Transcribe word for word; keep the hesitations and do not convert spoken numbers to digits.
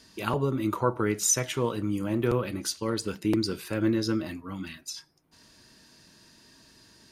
The album incorporates sexual innuendo and explores the themes of feminism and romance.